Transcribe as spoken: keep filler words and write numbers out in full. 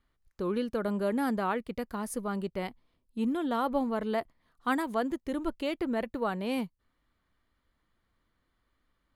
தொழில் தொடங்கன்னு அந்த ஆள்கிட்ட காசு வாங்கிட்டேன். இன்னும் லாபம் வரல. ஆனா வந்து திரும்ப கேட்டு மிரட்டுவானே.